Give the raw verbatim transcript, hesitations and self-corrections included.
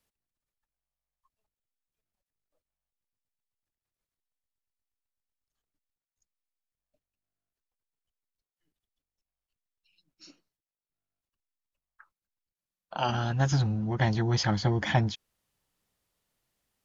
啊、那这种我感觉我小时候看